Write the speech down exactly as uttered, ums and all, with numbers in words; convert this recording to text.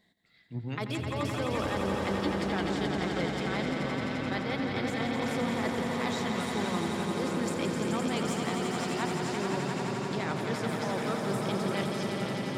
Mhm. I did also an, an internship at that time, but then as I also had the passion for business economics and had to, yeah, first of all, work with international